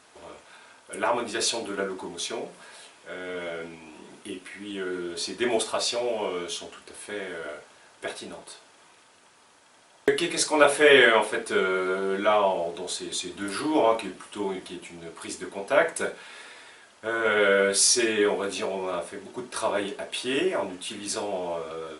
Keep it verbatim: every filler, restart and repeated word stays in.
l'harmonisation de la locomotion. Euh, et puis euh, ces démonstrations euh, sont tout à fait euh, pertinentes. Qu'est-ce qu'on a fait en fait euh, là en, dans ces, ces deux jours, hein, qui est plutôt qui est une prise de contact. Euh, c'est, on va dire, on a fait beaucoup de travail à pied en utilisant euh,